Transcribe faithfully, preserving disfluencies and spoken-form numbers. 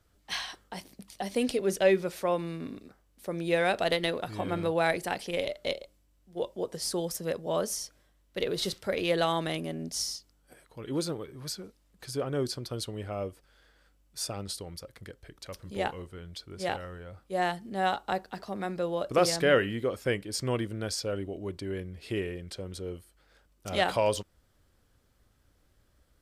I th- I think it was over from from Europe. I don't know. I can't yeah. remember where exactly it, it what what the source of it was, but it was just pretty alarming. And it wasn't. It was because I know sometimes when we have sandstorms that can get picked up and brought yeah. over into this yeah. area. Yeah. No, I I can't remember what. But that's the, um, scary. You got to think it's not even necessarily what we're doing here in terms of uh, yeah. cars.